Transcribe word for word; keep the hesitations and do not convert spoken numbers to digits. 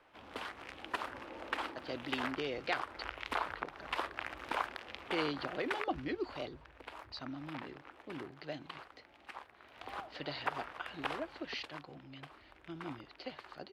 Att jag är blind i ögat, sa kråkan. Jag är mamma Mu själv, sa mamma Mu och log vänligt. För det här var allra första gången mamma Mu träffade